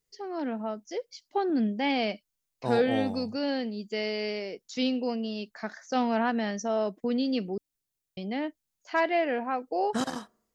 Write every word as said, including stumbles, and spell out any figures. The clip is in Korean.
생활을 하지? 싶었는데 어, 어. 결국은 이제 주인공이 각성을 하면서 본인이 모인을 살해를 하고